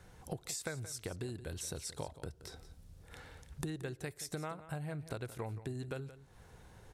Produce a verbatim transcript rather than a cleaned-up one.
och Svenska Bibelsällskapet. Bibeltexterna är hämtade från Bibel